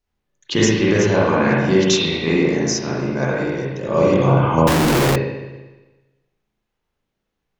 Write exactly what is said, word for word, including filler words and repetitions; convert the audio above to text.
کسی که بتواند یک چهره انسانی برای ادعای آنها بوده